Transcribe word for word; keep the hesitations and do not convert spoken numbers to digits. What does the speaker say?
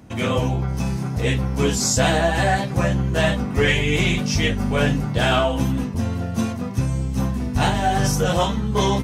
Go. It was sad when that great ship went down, as the humble